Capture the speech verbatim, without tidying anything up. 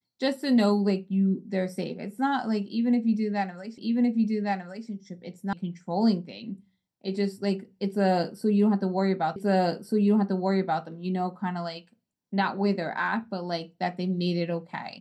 just to know like you they're safe. It's not like even if you do that in a relationship, even if you do that in a relationship, it's not a controlling thing. It just like it's a so you don't have to worry about it's a so you don't have to worry about them. You know, kind of like not where they're at, but like that they made it okay.